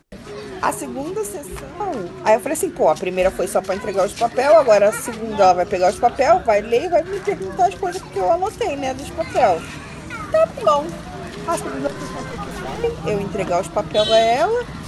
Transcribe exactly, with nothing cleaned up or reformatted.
A segunda sessão, aí eu falei assim, pô, a primeira foi só pra entregar os papéis, agora a segunda ela vai pegar os papéis, vai ler e vai me perguntar as coisas que eu anotei, né, dos papéis. Tá bom. A segunda sessão foi eu entregar os papéis a ela,